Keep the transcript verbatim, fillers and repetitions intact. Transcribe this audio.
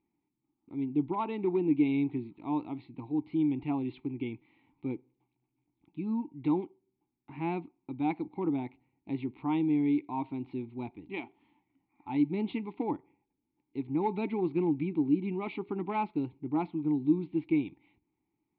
I mean, they're brought in to win the game because obviously the whole team mentality is to win the game. But you don't have a backup quarterback as your primary offensive weapon. Yeah. I mentioned before, if Noah Vedral was going to be the leading rusher for Nebraska, Nebraska was going to lose this game.